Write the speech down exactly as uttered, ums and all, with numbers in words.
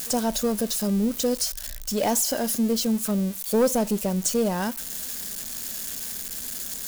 Literatur wird vermutet, die Erstveröffentlichung von Rosa Gigantea